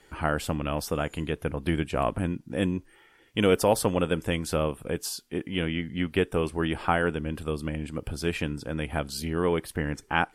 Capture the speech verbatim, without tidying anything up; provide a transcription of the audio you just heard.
hire someone else that I can get that'll do the job. And, and, you know, it's also one of them things of it's, it, you know, you, you get those where you hire them into those management positions and they have zero experience at